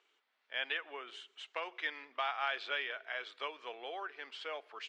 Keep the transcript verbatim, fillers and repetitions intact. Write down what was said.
And it was spoken by Isaiah as though the Lord himself were